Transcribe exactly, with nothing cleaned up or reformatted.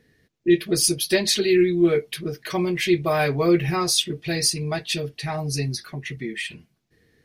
It was substantially reworked, with commentary by Wodehouse replacing much of Townsend's contribution.